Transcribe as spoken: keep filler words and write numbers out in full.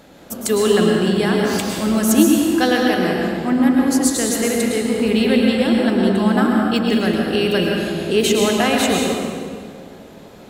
जो लंबी आ उन्होंने असी कलर करना है। उन्होंने टू सिस्टर्स के देखो किहड़ी वड्डी आ, लंबी कौन आ, इधर वाली ए वाली, ए शॉर्ट आ, ए शॉर्ट।